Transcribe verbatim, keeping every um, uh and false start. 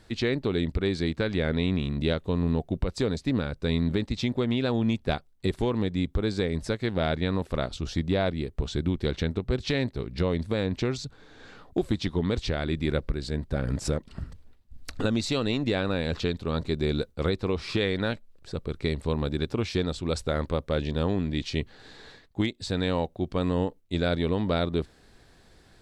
cento le imprese italiane in India, con un'occupazione stimata in venticinquemila unità e forme di presenza che variano fra sussidiarie possedute al cento per cento, joint ventures, uffici commerciali di rappresentanza. La missione indiana è al centro anche del retroscena, sa perché in forma di retroscena, sulla Stampa, pagina undici. Qui se ne occupano Ilario Lombardo e